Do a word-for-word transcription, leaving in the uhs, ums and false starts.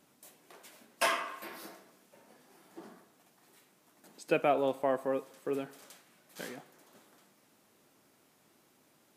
Step out a little far for, further. There you go.